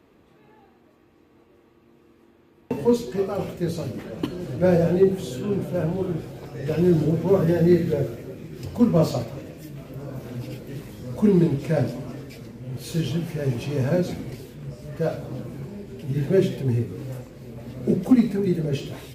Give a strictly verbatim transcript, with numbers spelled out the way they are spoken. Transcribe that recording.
خص القطاع الاقتصادي باه يعني نفسروا نفهموا يعني الموضوع يعني بكل بساطه. كل من كان نسجل في هذا الجهاز تاع ديماج التمهيد وكل يتم ديماج تاعه.